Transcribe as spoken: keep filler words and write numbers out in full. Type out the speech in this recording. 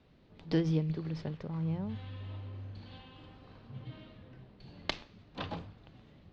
Deuxième double salto arrière.